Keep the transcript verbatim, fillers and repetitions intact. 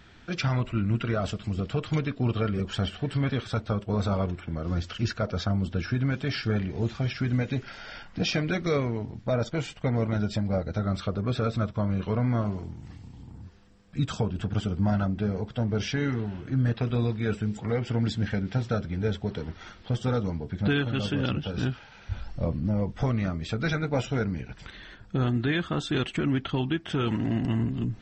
და ჩამოთვლილი ნუტრი one seventy-four კურდღელი six fifteen სათავად ყველას აღარ ვუთვლი, მაგრამ ეს ტყის კატა seventy-seven, შველი four seventy-seven და შემდეგ პარასკევს თქვენ ორგანიზაციამ გააკეთა განცხადება, სადაც ნათქვამი იყო, რომ ითხოვდით უпроსტად მანამდე ოქტომბერში იმ მეთოდოლოგიას თუ იმ კვლევებს, რომლის მიხედვითაც დადგინდა ეს კვოტები. ხო სწორად ვამბობ, იქნება ფონი ამისა და შემდეგ პასუხი ვერ მიიღეთ. დიახ, ასე არ ჩვენ ვითხოვდით